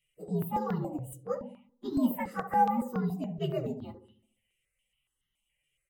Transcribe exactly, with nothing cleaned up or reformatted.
Bir insan oynadığı spor, bir insan hataların sonuçlarıyla devam ediyor.